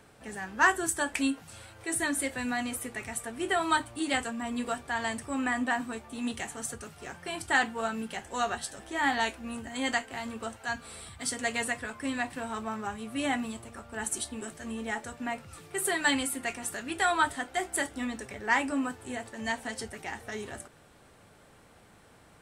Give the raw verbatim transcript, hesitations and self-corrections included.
Ezen változtatni. Köszönöm szépen, hogy már néztétek ezt a videómat, írjátok meg nyugodtan lent kommentben, hogy ti miket hoztatok ki a könyvtárból, miket olvastok jelenleg, minden érdekel nyugodtan, esetleg ezekről a könyvekről, ha van valami véleményetek, akkor azt is nyugodtan írjátok meg. Köszönöm, hogy megnéztétek ezt a videómat, ha tetszett, nyomjatok egy like gombot, illetve ne felejtsetek el feliratkozni.